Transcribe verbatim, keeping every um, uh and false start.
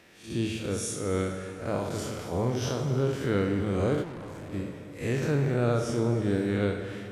wie ich das äh, auch das Vertrauen schaffen will für junge Leute, die Elterngeneration, die ihre